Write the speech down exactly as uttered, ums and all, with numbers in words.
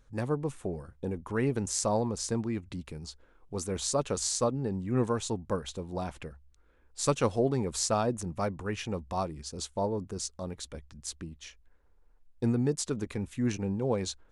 Never before, in a grave and solemn assembly of deacons, was there such a sudden and universal burst of laughter, such a holding of sides and vibration of bodies as followed this unexpected speech. In the midst of the confusion and noise,